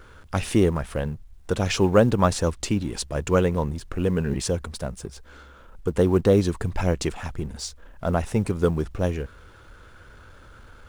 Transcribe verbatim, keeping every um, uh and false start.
I fear, my friend, that I shall render myself tedious by dwelling on these preliminary circumstances, but they were days of comparative happiness, and I think of them with pleasure.